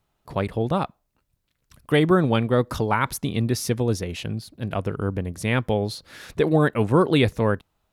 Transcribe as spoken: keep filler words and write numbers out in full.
quite hold up. Graeber and Wengrow collapsed the Indus civilizations and other urban examples that weren't overtly authoritarian